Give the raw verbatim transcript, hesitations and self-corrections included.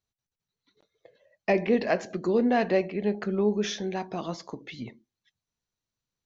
Er gilt als Begründer der gynäkologischen Laparoskopie.